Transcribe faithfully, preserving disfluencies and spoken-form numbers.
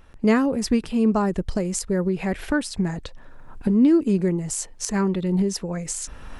Now, as we came by the place where we had first met, a new eagerness sounded in his voice.